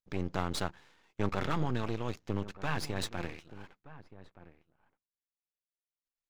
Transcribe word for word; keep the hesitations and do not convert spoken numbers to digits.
pintaansa, jonka Ramone oli loihtinut pääsiäisväreillään.